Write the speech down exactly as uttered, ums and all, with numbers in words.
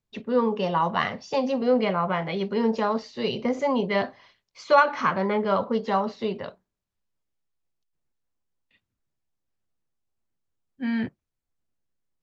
就不用给老板，现金不用给老板的，也不用交税，但是你的刷卡的那个会交税的。嗯，